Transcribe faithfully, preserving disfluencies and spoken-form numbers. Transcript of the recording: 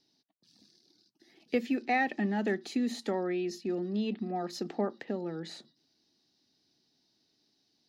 If you add another two stories, you'll need more support pillars.